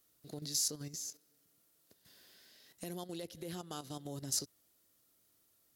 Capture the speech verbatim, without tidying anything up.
condições. Era uma mulher que derramava amor na sociedade.